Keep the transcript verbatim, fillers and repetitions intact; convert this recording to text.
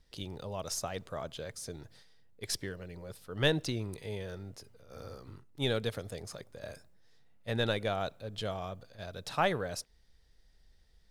a lot of side projects and experimenting with fermenting and, um, you know, different things like that. And then I got a job at a Thai restaurant.